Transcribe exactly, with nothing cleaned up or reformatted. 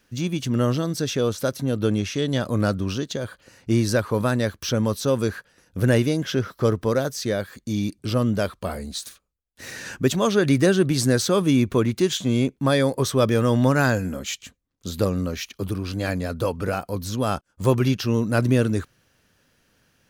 dziwić mnożące się ostatnio doniesienia o nadużyciach i zachowaniach przemocowych w największych korporacjach i rządach państw. Być może liderzy biznesowi i polityczni mają osłabioną moralność, zdolność odróżniania dobra od zła w obliczu nadmiernych